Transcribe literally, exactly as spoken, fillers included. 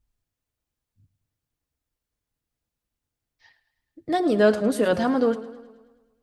那你的同学他们都